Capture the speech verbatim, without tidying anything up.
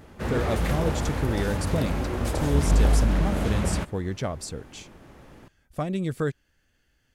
Of College to Career Explained, tools, tips, and confidence for your job search. Finding your first